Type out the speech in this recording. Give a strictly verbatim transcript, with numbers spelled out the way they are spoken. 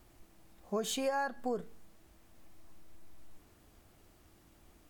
Hoshiarpur.